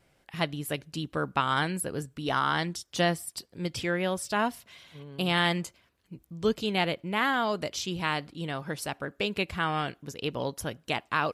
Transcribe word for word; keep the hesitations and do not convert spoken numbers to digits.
had these like deeper bonds that was beyond just material stuff. Mm. And looking at it now that she had, you know, her separate bank account, was able to get out